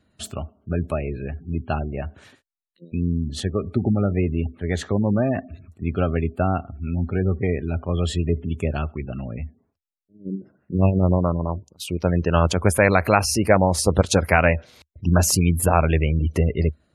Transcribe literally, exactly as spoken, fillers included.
nostro bel paese, l'Italia. Tu come la vedi? Perché secondo me, ti dico la verità, non credo che la cosa si replicherà qui da noi. No, no, no, no, no, no, assolutamente no. Cioè, questa è la classica mossa per cercare di massimizzare le vendite e le